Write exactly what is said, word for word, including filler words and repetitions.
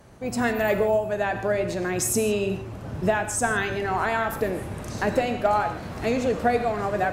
Every time that I go over that bridge and I see that sign, you know, I often, I thank God. I usually pray going over that